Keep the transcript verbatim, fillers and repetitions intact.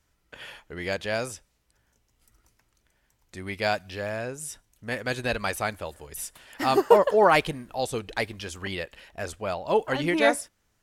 Do we got Jazz? Do we got Jazz? Imagine that in my Seinfeld voice. Um, or, or I can also I can just read it as well. Oh, are I'm you here, here, Jazz?